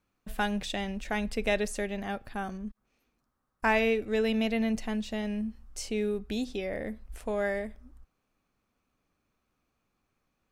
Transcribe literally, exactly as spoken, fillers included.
function, trying to get a certain outcome. I really made an intention to be here for